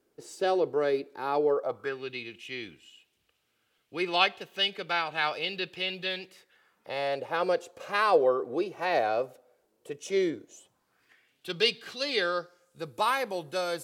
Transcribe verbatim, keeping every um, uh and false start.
celebrate our ability to choose. We like to think about how independent and how much power we have to choose. To be clear, the Bible does